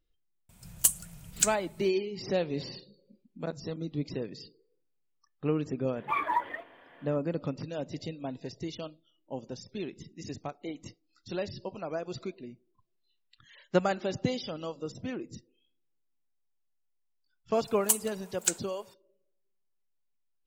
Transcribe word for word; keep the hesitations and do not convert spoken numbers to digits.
Friday service, but it's a midweek service. Glory to God. Then we're going to continue our teaching, manifestation of the Spirit. This is part eight. So let's open our Bibles quickly. The manifestation of the Spirit. First Corinthians in chapter twelve.